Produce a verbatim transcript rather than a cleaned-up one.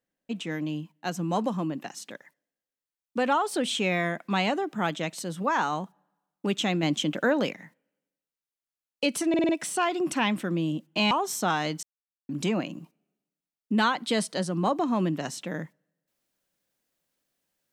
my journey as a mobile home investor, but also share my other projects as well, which I mentioned earlier. It's an exciting time for me and all sides I'm doing, not just as a mobile home investor,